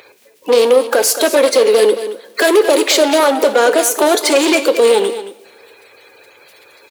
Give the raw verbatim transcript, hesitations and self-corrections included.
నేను కష్టపడి చదివాను, కానీ పరీక్షల్లో అంత బాగా స్కోర్ చేయలేకపోయాను.